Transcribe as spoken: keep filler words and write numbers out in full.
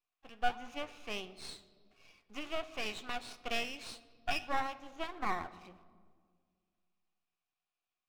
dá dezesseis. dezesseis mais três é igual a dezenove.